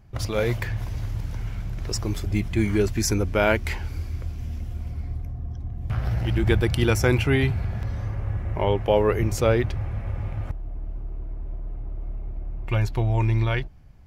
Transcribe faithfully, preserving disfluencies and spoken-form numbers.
Looks like this comes with the two U S Bs in the back. You do get the keyless entry, all power inside, blind spot warning light.